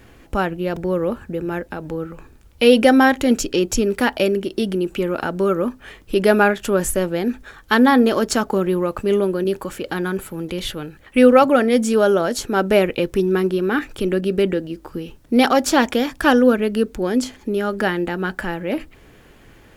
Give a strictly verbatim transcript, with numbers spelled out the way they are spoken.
apar gi aboro dwe mar aboro. E higa mar twenty eighteen, ka en gi higni piero aboro, higa mar two thousand seven, Annan ne ochako riwruok miluongo ni Kofi Annan Foundation. Riwruogno ne jiwo loch maber e piny mangima kendo gi bedo gi kwe. Ne ochake kaluwore gi puonj ni oganda makare